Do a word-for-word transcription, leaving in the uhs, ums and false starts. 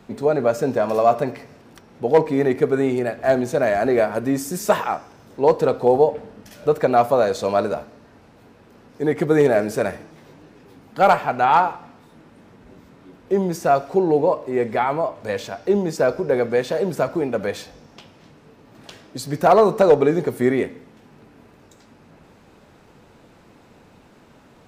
twenty percent ama labaatanka boqolkii inay ka badan yihiin aan aaminsanahay aniga haddii si sax ah loo tira koobo dadka naafada ee Soomaalida inay ka badan yihiin aaminsanahay qaraxa dhaca imisa ku lugo iyo gacmo beesha imisa ku dhaga beesha imisa ku indha beesha isbitaalada tago bal idinka fiiriye